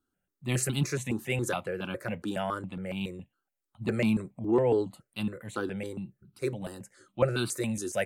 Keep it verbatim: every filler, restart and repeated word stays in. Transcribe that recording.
there's some interesting things out there that are kind of beyond the main the main world and or sorry the main Tablelands. One of those things is like